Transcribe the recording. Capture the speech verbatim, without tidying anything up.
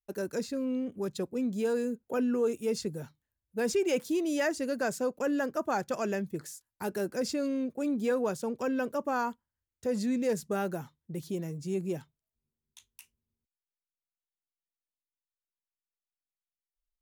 a ƙarƙashin wacce ƙungiyar ƙwallo ya shiga. Rashid Yakini ya shiga gasar ƙwallon ƙafa ta Olympics a ƙarƙashin ƙungiyar wasan ƙwallon ƙafa ta Julius Berger da ke Najeriya.